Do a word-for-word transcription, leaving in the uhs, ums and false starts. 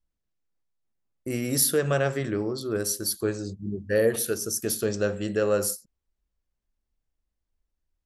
E isso é maravilhoso, essas coisas do universo, essas questões da vida, elas